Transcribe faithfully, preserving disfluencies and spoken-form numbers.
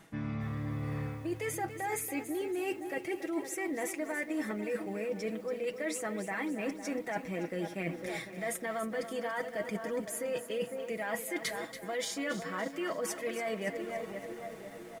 बीते सप्ताह सिडनी में कथित रूप से नस्लवादी हमले हुए, जिनको लेकर समुदाय में चिंता फैल गई है। दस नवंबर की रात कथित रूप से एक तिरासठ वर्षीय भारतीय ऑस्ट्रेलियाई व्यक्ति